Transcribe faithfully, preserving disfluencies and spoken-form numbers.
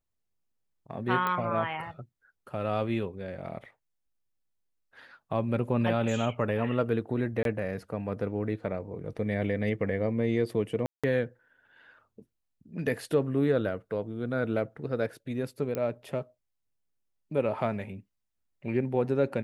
अब ये हाँ हाँ खराब यार। ख, खराब ही हो गया यार। अब मेरे को नया लेना पड़ेगा, अच्छा। मतलब बिल्कुल ही डेड है, इसका मदरबोर्ड ही खराब हो गया तो नया लेना ही पड़ेगा। मैं ये सोच रहा हूँ कि डेस्कटॉप लूँ या लैपटॉप, क्योंकि ना लैपटॉप के साथ एक्सपीरियंस तो मेरा अच्छा रहा नहीं। मुझे बहुत ज़्यादा